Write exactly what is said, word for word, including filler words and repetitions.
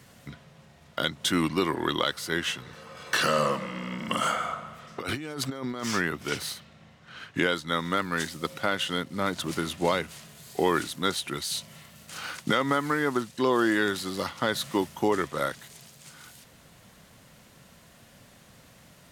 and too little relaxation. Come. But he has no memory of this. He has no memories of the passionate nights with his wife or his mistress. No memory of his glory years as a high school quarterback.